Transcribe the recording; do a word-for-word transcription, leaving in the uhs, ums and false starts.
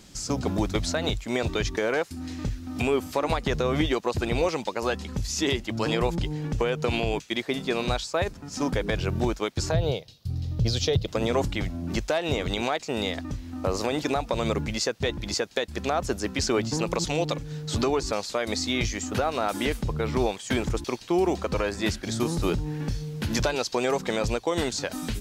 Ссылка будет в описании, тюмен точка эр эф. Мы в формате этого видео просто не можем показать их все эти планировки, поэтому переходите на наш сайт, ссылка опять же будет в описании. Изучайте планировки детальнее, внимательнее. Звоните нам по номеру пятьдесят пять пятьдесят пять пятнадцать, записывайтесь на просмотр. С удовольствием с вами съезжу сюда на объект, покажу вам всю инфраструктуру, которая здесь присутствует. Детально с планировками ознакомимся.